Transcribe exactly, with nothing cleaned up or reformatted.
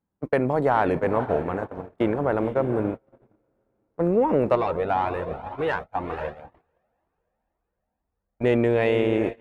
มันเป็นเพราะยาหรือเป็นเพราะผมนะแต่มันกินเข้าไปแล้วมันก็มันมันง่วงตลอดเวลาเลยไม่อยากทำอะไรเลยเหนื่อย